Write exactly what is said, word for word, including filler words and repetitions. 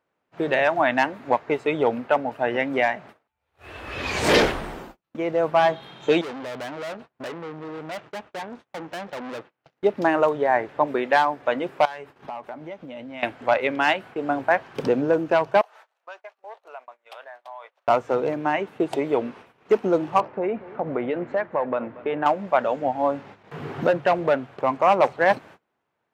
khi để ở ngoài nắng hoặc khi sử dụng trong một thời gian dài. Dây đeo vai sử dụng loại bản lớn bảy mươi mi li mét chắc chắn, không tán trọng lực, giúp mang lâu dài, không bị đau và nhức vai, tạo cảm giác nhẹ nhàng và êm ái khi mang vác. Đệm lưng cao cấp với các mút làm bằng nhựa đàn hồi, tạo sự êm ái khi sử dụng, giúp lưng thoát khí, không bị dính sát vào bình khi nóng và đổ mồ hôi. Bên trong bình còn có lọc rác